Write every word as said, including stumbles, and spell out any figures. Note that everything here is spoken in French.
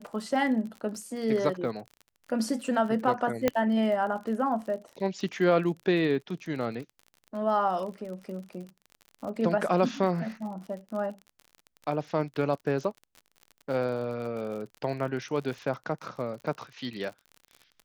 prochaine, comme si, heu, Exactement, comme si tu n'avais pas passé exactement. l'année à la pizza, en fait. Comme si tu as loupé toute une année. Waouh, OK, OK, OK. OK, bah, Donc c'est à la fin intéressant, en fait, ouais. à la fin de la pesa, heu, tu en as le choix de faire quatre, heu, quatre filières.